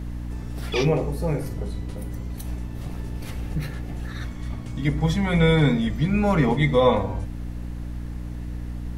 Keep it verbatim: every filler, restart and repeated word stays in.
얼마나 불쌍했을까 진짜. 이게 보시면은 이 윗머리 여기가